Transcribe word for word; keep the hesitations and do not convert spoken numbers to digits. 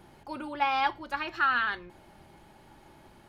กูดูแล้วกูจะให้ผ่าน